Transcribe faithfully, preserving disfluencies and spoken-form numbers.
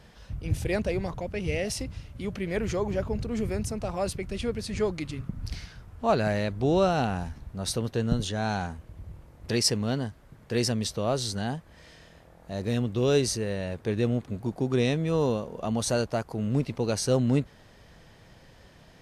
enfrenta aí uma Copa R S e o primeiro jogo já contra o Juventus Santa Rosa. Expectativa para esse jogo, Guidini? Olha, é boa, nós estamos treinando já três semanas, três amistosos, né? É, ganhamos dois, é, perdemos um com o Grêmio, a moçada está com muita empolgação, muito...